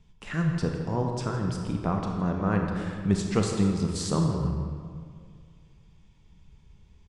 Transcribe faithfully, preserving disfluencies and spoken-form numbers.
Can't at all times keep out of my mind mistrustings of someone.